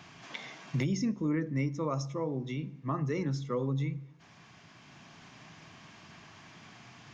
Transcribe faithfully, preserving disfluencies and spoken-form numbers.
These included natal astrology, mundane astrology,